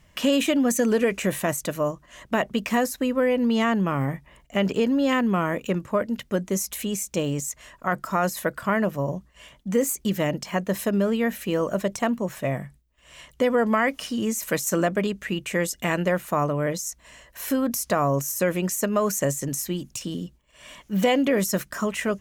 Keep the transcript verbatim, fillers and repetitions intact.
Cajun was a literature festival, but because we were in Myanmar, and in Myanmar important Buddhist feast days are cause for carnival, this event had the familiar feel of a temple fair. There were marquees for celebrity preachers and their followers, food stalls serving samosas and sweet tea, vendors of cultural